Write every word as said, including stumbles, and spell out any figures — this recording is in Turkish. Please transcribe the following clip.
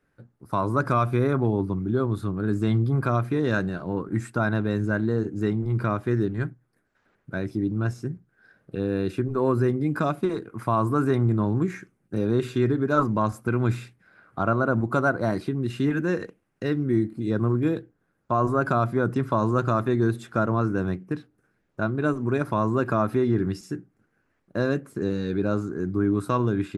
Fazla kafiyeye boğuldum biliyor musun? Böyle zengin kafiye, yani o üç tane benzerli zengin kafiye deniyor. Belki bilmezsin. Ee, şimdi o zengin kafiye fazla zengin olmuş e, ve şiiri biraz bastırmış. Aralara bu kadar, yani şimdi şiirde en büyük yanılgı fazla kafiye atayım, fazla kafiye göz çıkarmaz demektir. Sen biraz buraya fazla kafiye girmişsin. Evet, e, biraz e, duygusal da bir şey.